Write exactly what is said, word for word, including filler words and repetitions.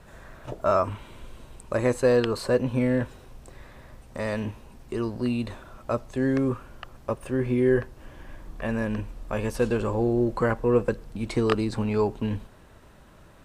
Um, like I said, it'll set in here, and it'll lead up through, up through here, and then, like I said, there's a whole crap load of utilities when you open